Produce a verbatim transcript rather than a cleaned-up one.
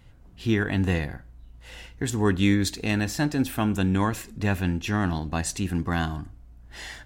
here and there. Here's the word used in a sentence from the North Devon Journal by Stephen Brown.